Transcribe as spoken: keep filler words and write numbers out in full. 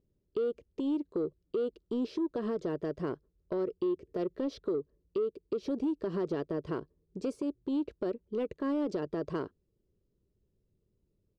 एक तीर को एक ईशु कहा जाता था और एक तरकश को एक इशुधि कहा जाता था, जिसे पीठ पर लटकाया जाता था।